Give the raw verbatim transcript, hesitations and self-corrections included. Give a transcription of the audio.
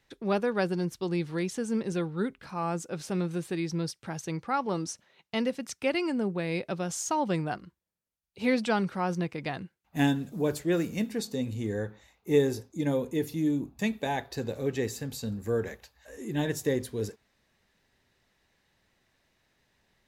whether residents believe racism is a root cause of some of the city's most pressing problems, and if it's getting in the way of us solving them. Here's John Krosnick again. And what's really interesting here is, you know, if you think back to the O J Simpson verdict, the United States was